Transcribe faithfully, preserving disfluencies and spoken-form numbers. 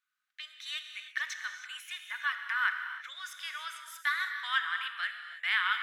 पिंकी एक दिग्गज कंपनी से लगातार रोज के रोज स्पैम कॉल आने पर मैं आ